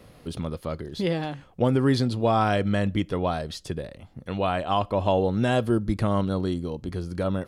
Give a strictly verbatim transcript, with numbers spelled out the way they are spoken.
those motherfuckers. Yeah. One of the reasons why men beat their wives today and why alcohol will never become illegal because the government